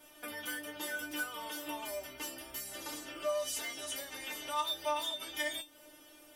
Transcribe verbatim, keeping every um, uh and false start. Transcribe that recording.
Los Angeles,